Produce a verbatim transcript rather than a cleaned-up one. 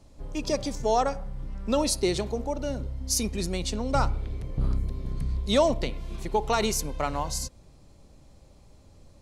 e que aqui fora não estejam concordando. Simplesmente não dá. E ontem ficou claríssimo para nós